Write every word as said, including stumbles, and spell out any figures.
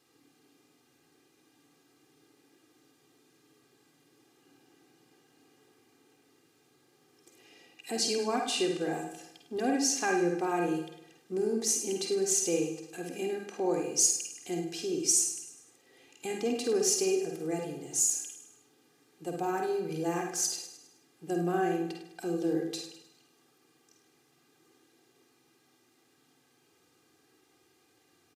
As you watch your breath, notice how your body moves into a state of inner poise and peace, and into a state of readiness. The body relaxed, the mind alert.